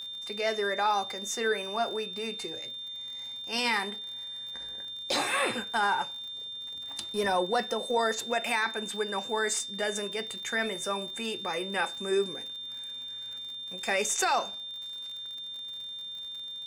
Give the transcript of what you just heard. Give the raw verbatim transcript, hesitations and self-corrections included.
together at all, considering what we do to it. And, uh, you know, what the horse, what happens when the horse doesn't get to trim his own feet by enough movement. Okay, so,